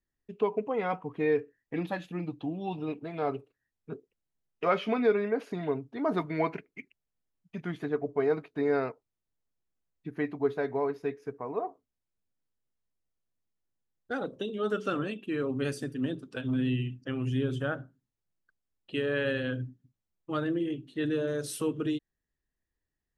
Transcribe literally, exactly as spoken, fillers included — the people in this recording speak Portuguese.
e tu acompanhar, porque ele não sai destruindo tudo, nem nada. Eu acho maneiro o anime assim, mano. Tem mais algum outro que que tu esteja acompanhando que tenha te feito gostar igual esse aí que você falou? Cara, tem outra também que eu vi recentemente, eu terminei tem uns dias já, que é um anime que ele é sobre